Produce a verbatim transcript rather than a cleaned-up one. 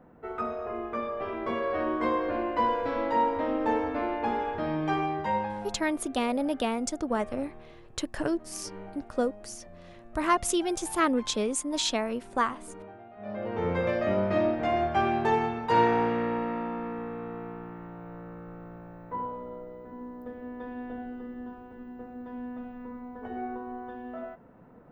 He turns again and again to the weather, to coats and cloaks, perhaps even to sandwiches in the sherry flask.